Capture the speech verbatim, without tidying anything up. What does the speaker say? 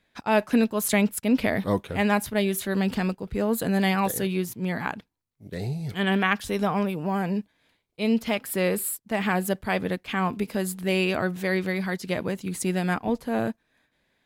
Uh, clinical strength skincare. Okay. And that's what I use for my chemical peels. And then I also Damn. use Murad. Damn. And I'm actually the only one in Texas that has a private account because they are very, very hard to get with. You see them at Ulta.